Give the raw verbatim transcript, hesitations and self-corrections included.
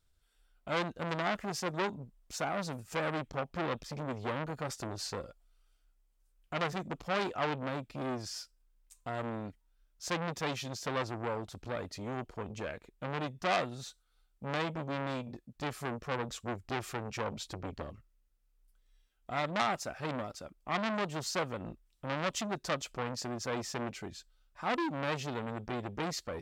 And, and the marketer said, look, sales are very popular, particularly with younger customers, sir. And I think the point I would make is um, segmentation still has a role to play, to your point, Jack. And when it does, maybe we need different products with different jobs to be done. Uh, Marta, hey Marta, I'm in module seven and I'm watching the touch points and its asymmetries. How do you measure them in the B two B space?